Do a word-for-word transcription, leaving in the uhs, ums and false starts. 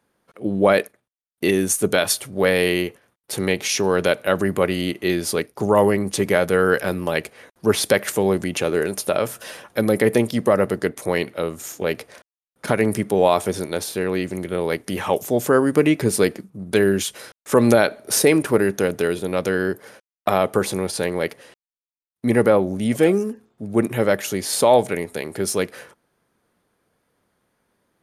what is the best way to make sure that everybody is like growing together and like respectful of each other and stuff. And like I think you brought up a good point of like cutting people off isn't necessarily even going to like be helpful for everybody, because like there's from that same Twitter thread there's another uh person was saying like Mirabel leaving wouldn't have actually solved anything, because like